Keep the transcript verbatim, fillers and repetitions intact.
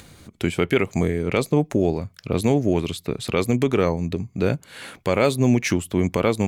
То есть, во-первых, мы разного пола, разного возраста, с разным бэкграундом, да, по-разному чувствуем, по-разному